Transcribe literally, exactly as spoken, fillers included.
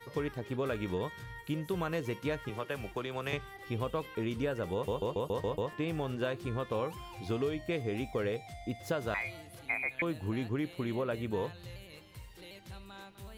কৰি থাকিব লাগিব কিন্তু মানে যেতিয়া সিহঁতে মুকলি মনে সিহঁতক এৰি দিয়া যাব তেই মন যায় সিহঁতৰ জলৈকে হেৰি কৰে ইচ্ছা যায় ঘূৰি ঘূৰি ফুৰিব লাগিব